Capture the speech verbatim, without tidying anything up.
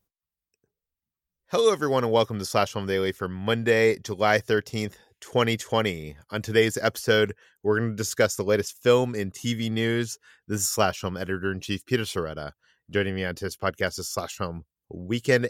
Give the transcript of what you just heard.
Hello, everyone, and welcome to Slash Film Daily for Monday, July thirteenth, twenty twenty. On today's episode, we're going to discuss the latest film and T V news. This is Slash Film Editor-in-Chief Peter Sciretta. Joining me on today's podcast is Slash Film Weekend